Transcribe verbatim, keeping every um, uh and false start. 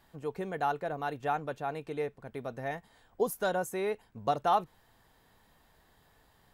जोखिम में डालकर हमारी जान बचाने के लिए कटिबद्ध हैं, उस तरह से बर्ताव